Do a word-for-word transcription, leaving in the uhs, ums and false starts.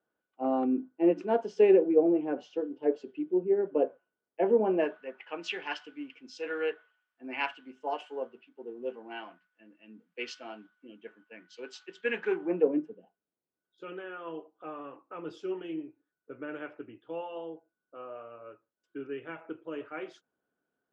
Um, and it's not to say that we only have certain types of people here, but everyone that, that comes here has to be considerate, and they have to be thoughtful of the people they live around, and, and based on, you know, different things. So it's it's been a good window into that. So now uh, I'm assuming the men have to be tall. Uh, do they have to play high school?